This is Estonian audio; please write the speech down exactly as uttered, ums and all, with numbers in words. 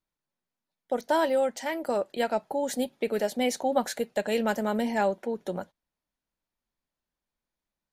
Portaal Your Tango jagab kuus nippi, kuidas mees kuumaks kütta ka ilma tema meheaud puutumata.